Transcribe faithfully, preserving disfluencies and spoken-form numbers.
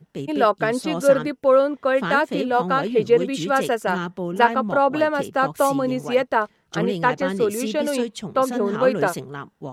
लोकांची गर्दी पळोवन कळटा की लोकांक हेजेर विश्वास आसा. जाका प्रॉब्लेम आसता तो मनीस येता आनी ताचें सोल्युशनूय तो घेवन वयता.